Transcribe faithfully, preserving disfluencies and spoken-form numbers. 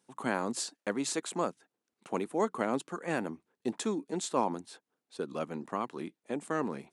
crowns every six months, twenty-four crowns per annum, in two installments," said Levin promptly and firmly.